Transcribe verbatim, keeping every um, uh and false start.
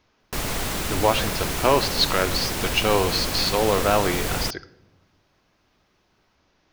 The Washington Post describes the show's Solar Valley as the